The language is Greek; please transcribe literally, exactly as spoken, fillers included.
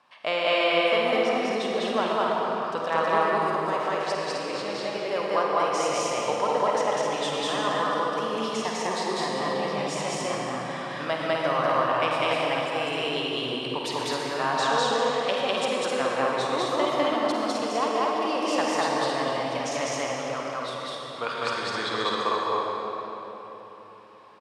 Ε, θέλουμε να συζητήσουμε σου άλλο. Το τραγούδι που θα πάει στο στήσιο λέγεται What They Say. Οπότε θα ξεκινήσουμε από το τι έχεις ακούσει να λέει για εσένα. Μέχρι τώρα έχει ανακοινωθεί η υποψηφιότητά σου, έχει πει το τραγούδι σου, δεν θέλει να μας πεις λιγάκι τι έχεις ακούσει να λέει για εσένα. Μέχρι στιγμής